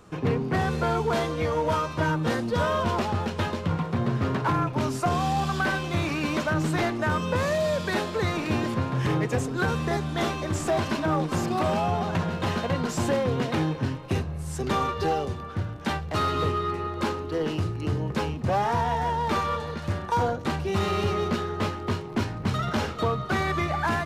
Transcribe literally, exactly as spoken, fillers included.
Remember when you walked out the door, I was on my knees. I said, now baby, please. He just looked at me and said, no score. And then he said, get some more dough, and later today you'll be back again. Well,